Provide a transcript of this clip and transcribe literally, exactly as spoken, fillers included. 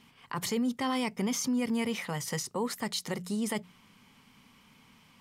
a přemítala, jak nesmírně rychle se spousta čtvrtí za